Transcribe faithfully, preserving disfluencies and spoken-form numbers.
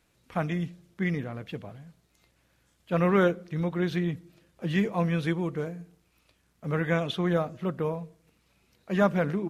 ဖန်တီးပေးနေတာလည်းဖြစ်ပါတယ်ကျွန်တော်တို့ရဲ့ဒီမိုကရေစီအရေးအောင်မြင်စေဖို့အတွက်အမေရိကန်အစိုးရလွှတ်တော်အရပ်ဖက်လူ